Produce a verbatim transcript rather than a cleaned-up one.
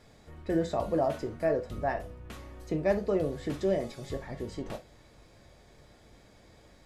这就少不了井盖的存在了。井盖的作用是遮掩城市排水系统。